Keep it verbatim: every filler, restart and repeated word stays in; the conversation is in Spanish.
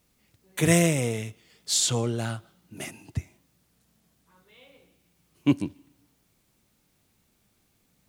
Cree solamente. Amén.